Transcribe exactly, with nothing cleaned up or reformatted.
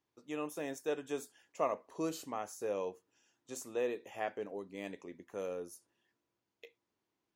You know what I'm saying? Instead of just trying to push myself, just let it happen organically, because